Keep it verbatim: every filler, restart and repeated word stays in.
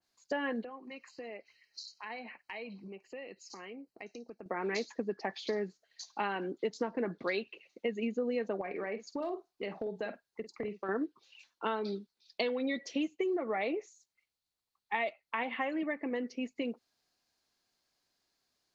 It's done. Don't mix it. I I mix it. It's fine. I think with the brown rice, because the texture is, um, it's not going to break as easily as a white rice will. It holds up. It's pretty firm. Um, and when you're tasting the rice, I I highly recommend tasting